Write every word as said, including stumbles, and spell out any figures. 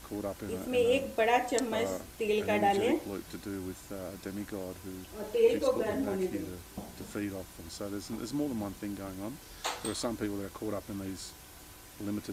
caught up in इसमें a, एक बड़ा चम्मच तेल का डालें to do with uh, a demigod who keeps popping back here to, to feed off them. So there's, there's more than one thing going on. There are some people that are caught up in these limited